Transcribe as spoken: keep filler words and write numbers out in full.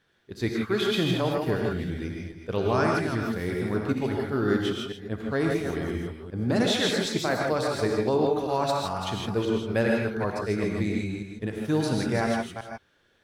It's a Christian healthcare community that aligns with your faith and where people encourage and pray for you. And Medishare sixty-five plus is a low-cost option for those with Medicare Parts A and B, and it fills in the gaps.